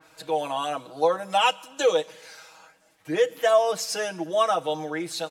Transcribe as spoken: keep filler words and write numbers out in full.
what's going on. I'm learning not to do it. Did Noah send one of them recently?